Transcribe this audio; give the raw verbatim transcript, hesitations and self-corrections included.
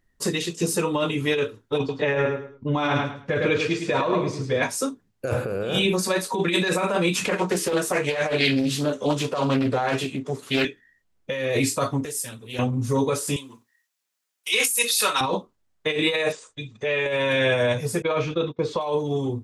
você deixa de ser ser humano e vira é, uma criatura artificial e vice-versa. Uhum. E você vai descobrindo exatamente o que aconteceu nessa guerra alienígena, onde está a humanidade e por que é, isso está acontecendo. E é um jogo, assim, excepcional. Ele é, é, recebeu a ajuda do pessoal